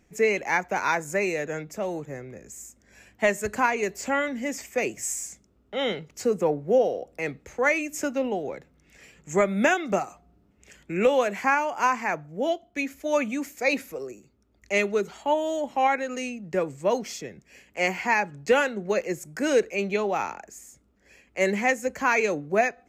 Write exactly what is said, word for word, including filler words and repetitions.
did after Isaiah done told him this. Hezekiah turned his face mm, to the wall and prayed to the Lord. Remember, Lord, how I have walked before you faithfully and with wholeheartedly devotion, and have done what is good in your eyes. And Hezekiah wept